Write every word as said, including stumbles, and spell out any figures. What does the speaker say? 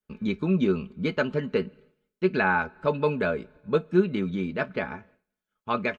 việc cúng dường với tâm thanh tịnh, tức là không mong đợi bất cứ điều gì đáp trả. Họ gặt